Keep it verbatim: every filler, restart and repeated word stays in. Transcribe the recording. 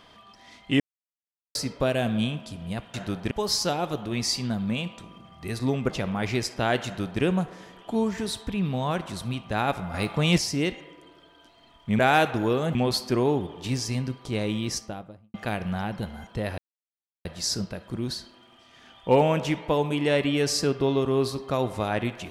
E disse para mim que minha parte do drama possava do ensinamento deslumbrante a majestade do drama, cujos primórdios me davam a reconhecer. Memorado antes mostrou, dizendo que aí estava encarnada na terra de Santa Cruz, onde palmilharia seu doloroso calvário de